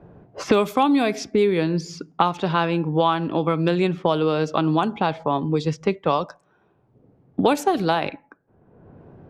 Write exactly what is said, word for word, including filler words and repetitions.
So, from your experience after having won over a million followers on one platform, which is TikTok, what's that like?